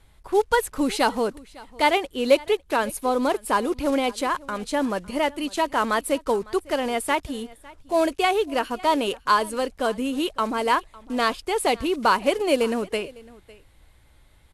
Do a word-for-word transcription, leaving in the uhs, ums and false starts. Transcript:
खूपच खुश आहोत, कारण इलेक्ट्रिक ट्रान्सफॉर्मर चालू ठेवण्याच्या आमच्या मध्यरात्रीच्या कामाचे कौतुक करण्यासाठी कोणत्याही ग्राहकाने आजवर कधीही आम्हाला नाश्त्यासाठी बाहेर नेले नव्हते.